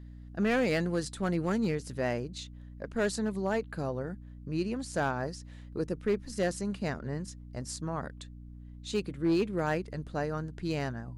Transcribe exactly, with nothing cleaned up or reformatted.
Marion was twenty-one years of age, a person of light color, medium size, with a prepossessing countenance, and smart. She could read, write, and play on the piano.